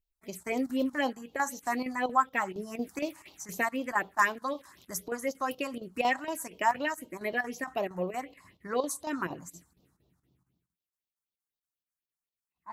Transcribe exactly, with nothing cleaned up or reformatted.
que estén bien blanditas, están en agua caliente, se están hidratando. Después de esto hay que limpiarlas, secarlas y tenerla lista para envolver los tamales.